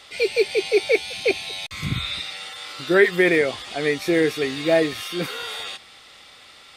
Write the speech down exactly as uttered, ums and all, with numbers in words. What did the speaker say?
Great video. I mean, seriously, you guys.